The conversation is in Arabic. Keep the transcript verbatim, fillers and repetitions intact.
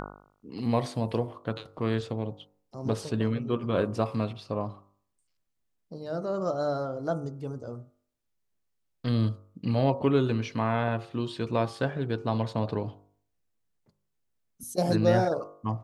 مرسى مطروح كانت كويسة برضه. أو مرسى بس مطروح اليومين دول جميلة. بقت زحمة بصراحة. هي ده بقى لمت جامد أوي. امم ما هو كل اللي مش معاه فلوس يطلع الساحل بيطلع مرسى مطروح. الساحل لأن هي بقى. حلوة.